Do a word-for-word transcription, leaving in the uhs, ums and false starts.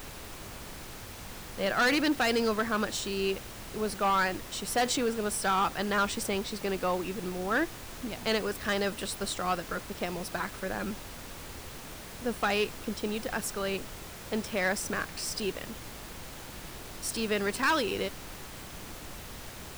They had already been fighting over how much she was gone. She said she was going to stop, and now she's saying she's going to go even more. Yeah. And it was kind of just the straw that broke the camel's back for them. The fight continued to escalate, and Tara smacked Steven. Steven retaliated.